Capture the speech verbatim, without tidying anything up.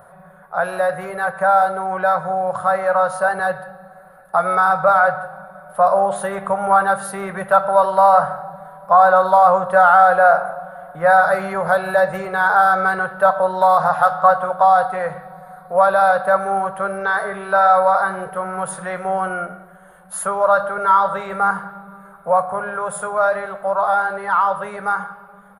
الذين كانوا له خير سند. أما بعد، فأوصيكم ونفسي بتقوى الله. قال الله تعالى: يا أيها الذين آمنوا اتقوا الله حق تقاته ولا تموتن إلا وأنتم مسلمون. سورة عظيمة، وكل سور القرآن عظيمة،